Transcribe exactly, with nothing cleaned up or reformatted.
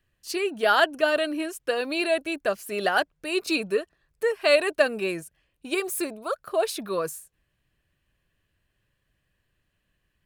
چھ یادگارن ہنٛز تعمیرٲتی تفصیلات پیچیدٕ تہٕ حیرت انگیز ییٚمہ سۭتۍ بہٕ خۄش گوس۔